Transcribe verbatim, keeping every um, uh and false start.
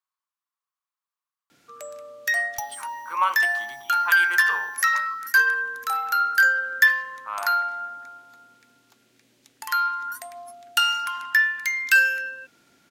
ひゃくまんでギリギリ足りると思います。はい。